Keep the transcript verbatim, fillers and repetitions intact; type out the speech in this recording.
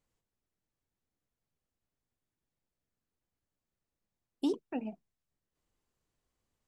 Híjole.